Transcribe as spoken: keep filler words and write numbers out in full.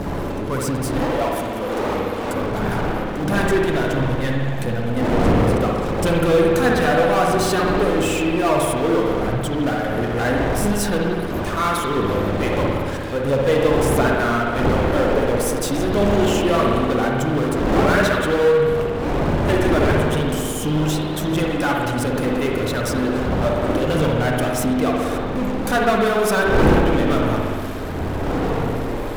或者是之后要复合怎么办？不太确定啦，就明天可能明天就知道。整个看起来的话是相对需要所有的蓝珠来来支撑它所有的被动，呃，你的被动三啊、被动二、被动四，其实都是需要以一个蓝珠为主。我本来想说，配这个蓝珠性出出现率大幅提升，可以配个像是呃的那种蓝转 C 调，看到被动三就没办法。